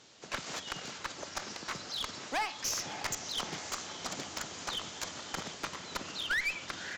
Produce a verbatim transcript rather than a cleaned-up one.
Rex!